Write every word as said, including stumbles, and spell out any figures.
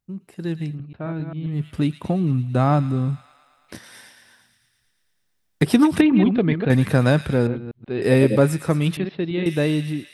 Incrementar gameplay com dado. É que não tem muita mecânica, né? Pra... É, basicamente seria a ideia de